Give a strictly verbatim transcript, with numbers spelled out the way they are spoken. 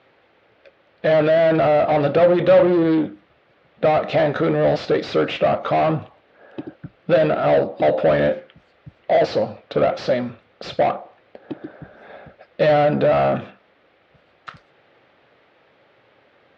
And then uh, on the w w w dot cancun real estate search dot com, then I'll, I'll point it also to that same spot. And uh,